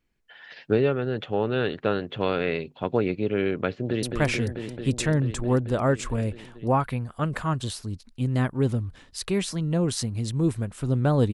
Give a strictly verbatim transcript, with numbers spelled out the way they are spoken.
왜냐면은 저는 일단 저의 과거 얘기를 말씀드린다면 pressure, he turned toward the archway, walking unconsciously in that rhythm, scarcely noticing his movement for the melody.